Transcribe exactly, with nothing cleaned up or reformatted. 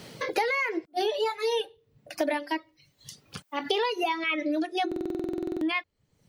Jalan, ayo Ian, ayo kita berangkat. Tapi lo jangan ngebut-ngebut.